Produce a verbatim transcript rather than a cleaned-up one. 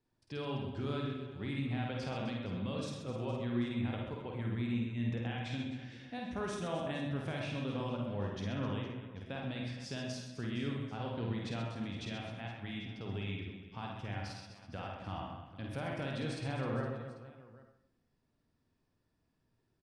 Still good reading habits, how to make the most of what you're reading, how to put what you're reading into action, and personal and professional development more generally. If that makes sense for you, I hope you'll reach out to me, Jeff at read to lead podcast dot com. In fact, I just had a